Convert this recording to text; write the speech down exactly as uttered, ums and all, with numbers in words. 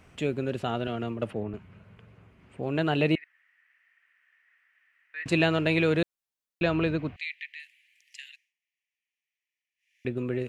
ഒളിച്ചു വെക്കുന്നൊരു സാധനമാണ് നമ്മുടെ ഫോണ്. ഫോണിനെ നല്ല രീതിയിൽ ഉപയോഗിച്ചില്ല എന്നുണ്ടെങ്കിൽ ഒരു നമ്മളിത് കുത്തിയിട്ടിട്ട് എടുക്കുമ്പോൾ